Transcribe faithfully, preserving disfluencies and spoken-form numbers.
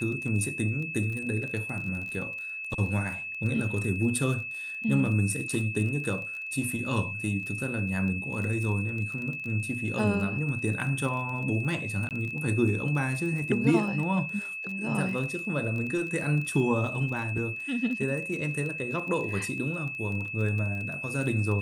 thứ thì mình sẽ tính tính đấy là cái khoản mà kiểu ở ngoài, có nghĩa là có thể vui chơi. Ừ. Nhưng mà mình sẽ chính tính như kiểu chi phí ở thì thực ra là nhà mình cũng ở đây rồi nên mình không mất ừ, chi phí ở nhiều lắm, Ờ, nhưng mà tiền ăn cho bố mẹ chẳng hạn mình cũng phải gửi ông bà chứ, hay tiền đúng điện rồi. đúng không? Ừ, đúng Dạ rồi. vâng, chứ không phải là mình cứ thế ăn chùa ông bà được. Thế đấy thì em thấy là cái góc độ của chị đúng là của một người mà đã có gia đình rồi.